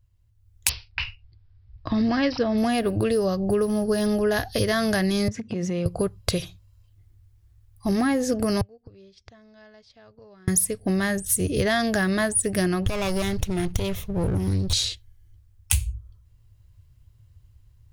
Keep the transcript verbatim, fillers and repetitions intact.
Omwezi omweru guli waggulu mu bwengula era nga n'enzikiza ekutte. Omwezi guno gukubye ekitangaala kyagwo wansi ku mazzi era ng'amazzi gano galaga nti mateefu bulungi.